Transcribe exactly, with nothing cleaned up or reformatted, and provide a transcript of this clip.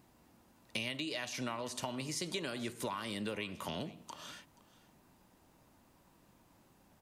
Andy Astronautals told me, he said, you know, you fly into Rincon,